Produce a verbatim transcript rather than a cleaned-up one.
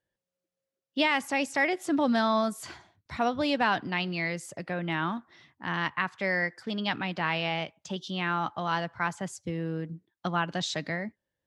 Yeah, so I started Simple Mills probably about nine years ago now, uh, after cleaning up my diet, taking out a lot of the processed food, a lot of the sugar.